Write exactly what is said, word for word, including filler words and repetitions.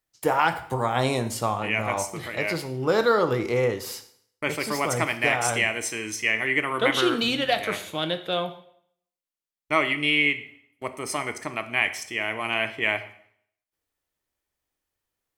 Doc Bryan song, yeah, though. That's the, yeah. It just literally is. Especially for what's like, coming next. God. Yeah, this is, yeah, are you going to remember? Don't you need it after yeah. Fun It, though? No, you need what the song that's coming up next. Yeah, I want to, yeah.